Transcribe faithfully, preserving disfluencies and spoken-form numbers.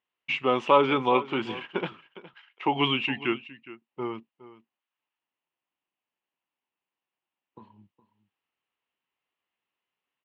Ben sadece Naruto izliyorum. Çok uzun çünkü. Evet, evet.